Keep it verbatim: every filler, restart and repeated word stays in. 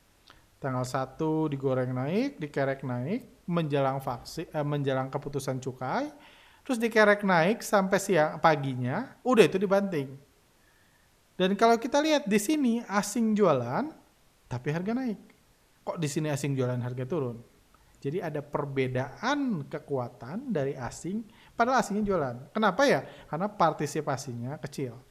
Tanggal satu digoreng naik, dikerek naik, menjelang vaksin, eh, menjelang keputusan cukai, terus dikerek naik sampai siang paginya, udah itu dibanting. Dan kalau kita lihat di sini asing jualan, tapi harga naik. Kok di sini asing jualan harga turun? Jadi ada perbedaan kekuatan dari asing, padahal asingnya jualan. Kenapa ya? Karena partisipasinya kecil.